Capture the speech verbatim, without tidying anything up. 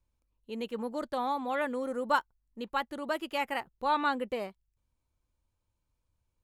இன்னைக்கு முகூர்த்தம், முழம் நூறு ரூபா. நீ பத்து ரூபாய்க்கு கேக்குற, போம்மா அங்கிட்டு.